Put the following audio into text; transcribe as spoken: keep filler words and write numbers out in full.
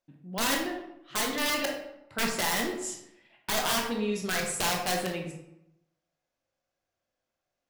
one hundred percent. I often use myself as an example.